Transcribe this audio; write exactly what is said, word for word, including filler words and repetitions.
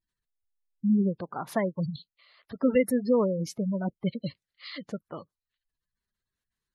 見るとか最後に特別上映してもらって、ちょっと